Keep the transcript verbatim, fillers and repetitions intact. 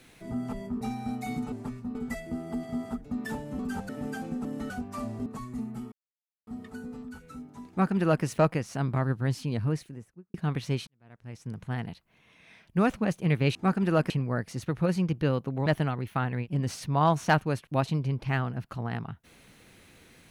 Welcome to Locus Focus. I'm Barbara Bernstein, your host for this weekly conversation about our place on the planet. Northwest Innovation, Welcome to Locus Works, is proposing to build the world ethanol refinery in the small southwest Washington town of Kalama.